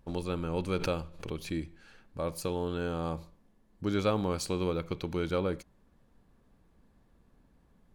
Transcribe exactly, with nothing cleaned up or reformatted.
samozrejme odveta proti Barcelone a bude zaujímavé sledovať, ako to bude ďalej.